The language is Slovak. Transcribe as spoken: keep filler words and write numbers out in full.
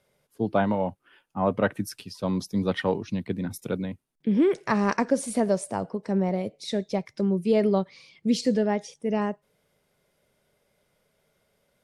full-timeovo, ale prakticky som s tým začal už niekedy na strednej. Uh-huh. A ako si sa dostal ku kamere? Čo ťa k tomu viedlo vyštudovať teda